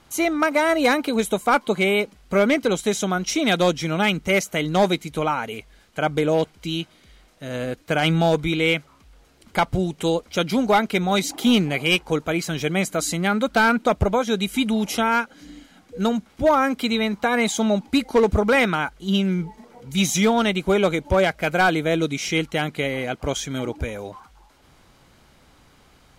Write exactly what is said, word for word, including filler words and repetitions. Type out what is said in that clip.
Se magari anche questo fatto che probabilmente lo stesso Mancini ad oggi non ha in testa il nove titolare, tra Belotti, eh, tra Immobile, Caputo, ci aggiungo anche Moise Kean che col Paris Saint-Germain sta segnando tanto. A proposito di fiducia, non può anche diventare insomma un piccolo problema in visione di quello che poi accadrà a livello di scelte anche al prossimo europeo?